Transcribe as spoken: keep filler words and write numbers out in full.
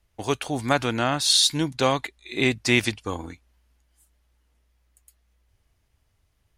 On retrouve Madonna, Snoop Dogg et David Bowie.